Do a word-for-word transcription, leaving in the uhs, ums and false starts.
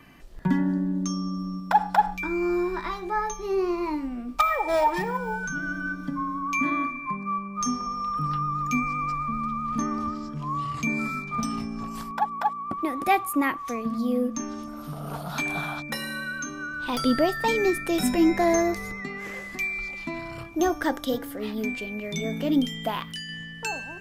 Oh, I love him. I love you. No, that's not for you. Happy birthday, Mister Sprinkles. No cupcake for you, Ginger. You're getting fat.